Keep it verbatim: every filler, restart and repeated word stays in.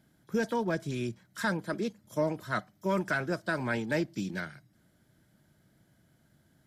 เพื่อโต้วาทีข้างทำอิฐของพรรคก่อนการเลือกตั้งใหม่ในปีหน้า